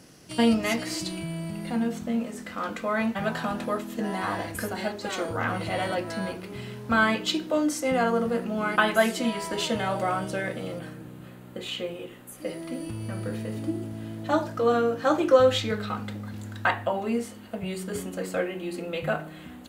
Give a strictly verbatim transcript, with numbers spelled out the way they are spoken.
My next kind of thing is contouring. I'm a contour fanatic because I have such a round head. I like to make my cheekbones stand out a little bit more. I like to use the Chanel bronzer in the shade fifty, number fifty. Health Glow, Healthy Glow Sheer Contour. I always have used this since I started using makeup.